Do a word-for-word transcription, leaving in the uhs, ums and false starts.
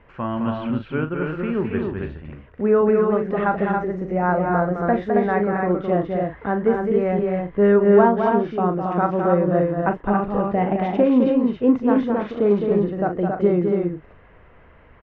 farmers from further afield visiting. We always love to have visitors to the Isle of Man, especially in agriculture, and this year the Welsh farmers travelled over as part of their exchange, international exchange visits that they do.